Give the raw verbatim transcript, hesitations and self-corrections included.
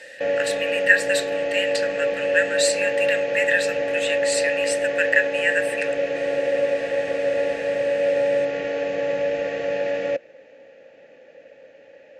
Els militars descontents amb la programació tiren pedres al projeccionista per canviar de film.